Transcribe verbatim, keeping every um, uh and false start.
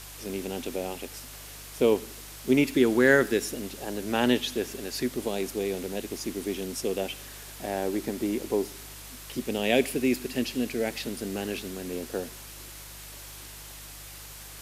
and even antibiotics. So we need to be aware of this and, and manage this in a supervised way under medical supervision so that uh, we can be both keep an eye out for these potential interactions and manage them when they occur.